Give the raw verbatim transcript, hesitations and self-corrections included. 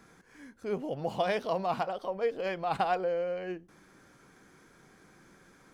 คือผมบอกให้เขามาแล้วเขาไม่เคยมาเลย